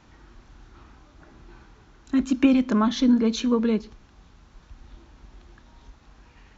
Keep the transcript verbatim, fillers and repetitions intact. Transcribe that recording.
а теперь эта машина для чего блядь